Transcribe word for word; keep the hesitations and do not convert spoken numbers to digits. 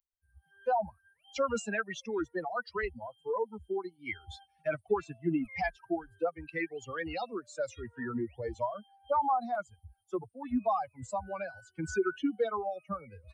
Belmont. Service in every store has been our trademark for over forty years. And of course, if you need patch cords, dubbing cables, or any other accessory for your new Quasar, Belmont has it. So before you buy from someone else, consider two better alternatives.